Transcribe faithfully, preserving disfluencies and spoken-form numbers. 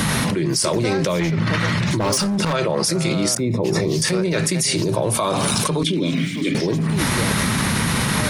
聯手應對。麻生太郎星期二試圖澄清一日之前嘅講法，佢冇出現日本。